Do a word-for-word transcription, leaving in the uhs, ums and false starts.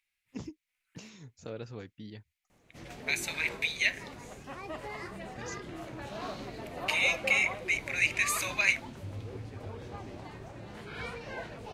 Sabor a sopaipilla. ¿A sopaipilla? Sí. ¿Qué? ¿Qué? ¿Pero dijiste sopa y